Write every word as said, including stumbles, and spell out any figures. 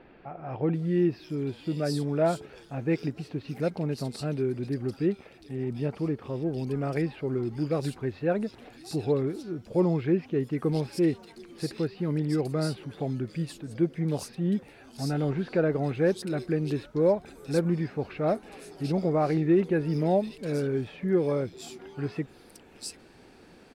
à, à relier ce, ce maillon-là avec les pistes cyclables qu'on est en train de, de développer. Et bientôt, les travaux vont démarrer sur le boulevard du Pré-Sergue pour euh, prolonger ce qui a été commencé cette fois-ci en milieu urbain sous forme de piste depuis Morcy, en allant jusqu'à la Grangette, la Plaine des Sports, l'avenue du Fourchat. Et donc on va arriver quasiment euh, sur euh, le secteur